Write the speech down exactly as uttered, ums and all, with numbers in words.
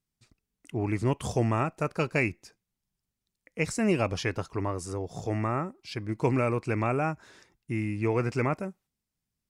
הוא לבנות חומה תת-קרקעית. איך זה נראה בשטח? כלומר, זו חומה שבמקום לעלות למעלה, היא יורדת למטה?